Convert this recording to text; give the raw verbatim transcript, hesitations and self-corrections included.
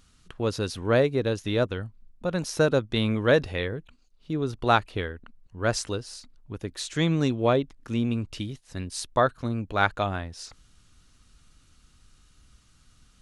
was as ragged as the other, but instead of being red-haired, he was black-haired, restless, with extremely white gleaming teeth and sparkling black eyes.